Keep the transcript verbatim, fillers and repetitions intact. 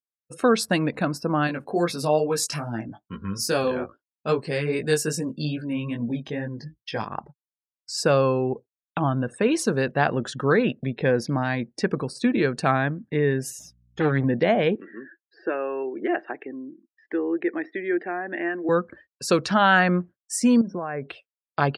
The first thing that comes to mind, of course, is always time. Mm-hmm. So, yeah. okay, this is an evening and weekend job. So on the face of it, that looks great because my typical studio time is during the day. Mm-hmm. So yes, I can still get my studio time and work. So time seems like I